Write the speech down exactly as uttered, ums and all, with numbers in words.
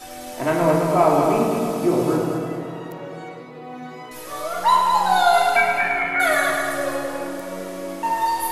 And I know if you follow me, you'll hurt me.